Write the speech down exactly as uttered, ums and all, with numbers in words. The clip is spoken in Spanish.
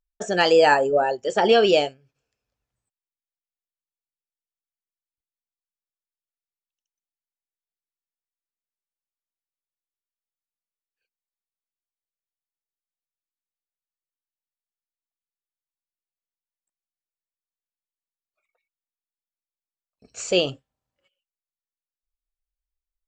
Personalidad igual, te salió bien. Sí.